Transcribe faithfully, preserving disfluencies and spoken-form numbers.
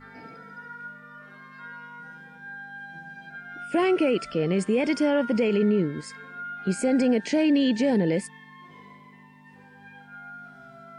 Frank Aitken is the editor of the Daily News. He's sending a trainee journalist